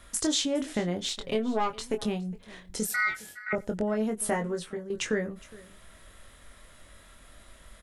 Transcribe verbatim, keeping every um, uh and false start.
Just as she had finished, in walked the king to see if what the boy had said was really true.